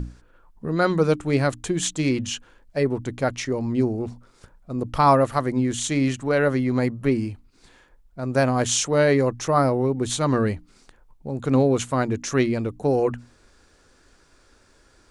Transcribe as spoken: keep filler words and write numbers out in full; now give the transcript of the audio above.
Remember that we have two steeds able to catch your mule, and the power of having you seized wherever you may be. And then I swear your trial will be summary. One can always find a tree and a cord.